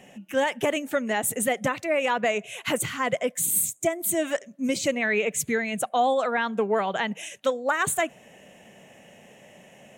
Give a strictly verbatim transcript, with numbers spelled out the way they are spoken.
getting from this is that Doctor Ayabe has had extensive missionary experience all around the world. And the last I